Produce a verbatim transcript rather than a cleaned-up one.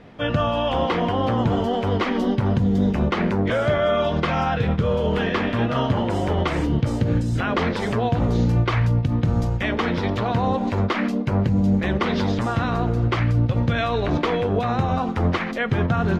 Girl got it going on. Now when she walks, and when she talks, and when she smiles, the fellas go wild. Everybody